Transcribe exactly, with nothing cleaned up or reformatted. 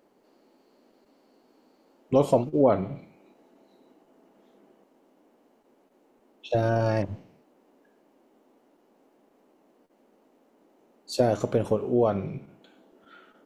ลดความอ้วนใช่ใช่เขาเป็นคนอ้วน